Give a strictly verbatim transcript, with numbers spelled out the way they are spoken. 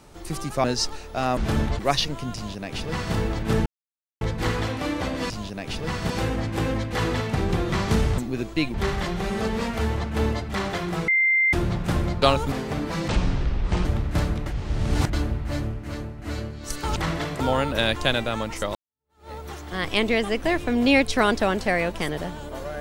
fifty fighters, um, Russian contingent actually. Contingent actually. With a big Jonathan Morin, uh, Canada, Montreal. Uh, Andrea Ziegler from near Toronto, Ontario, Canada.